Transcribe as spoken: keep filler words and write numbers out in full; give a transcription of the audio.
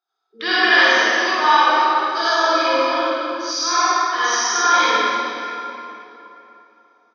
deux place du Pont-Baron, soixante et onze, cent à Saint-Rémy